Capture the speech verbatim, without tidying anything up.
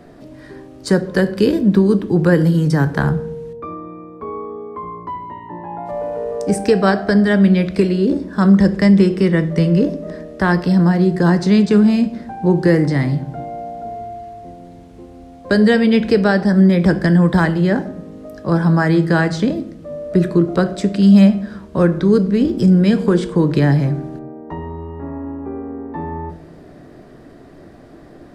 जब तक कि दूध उबल नहीं जाता। इसके बाद पंद्रह मिनट के लिए हम ढक्कन दे के रख देंगे ताकि हमारी गाजरें जो हैं वो गल जाएं। पंद्रह मिनट के बाद हमने ढक्कन उठा लिया और हमारी गाजरें बिल्कुल पक चुकी हैं और दूध भी इनमें खुश्क हो गया है।